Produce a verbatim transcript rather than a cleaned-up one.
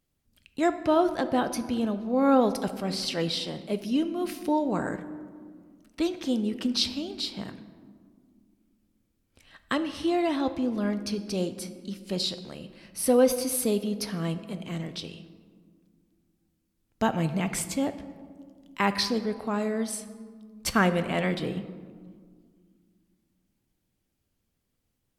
You're both about to be in a world of frustration if you move forward thinking you can change him. I'm here to help you learn to date efficiently so as to save you time and energy. But my next tip actually requires time and energy.